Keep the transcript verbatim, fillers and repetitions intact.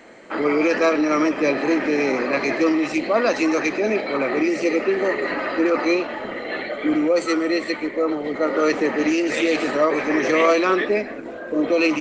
Volveré a estar nuevamente al frente de la gestión municipal, haciendo gestiones. Por la experiencia que tengo, creo que Uruguay se merece que podamos buscar toda esta experiencia y este trabajo que hemos llevado adelante con toda la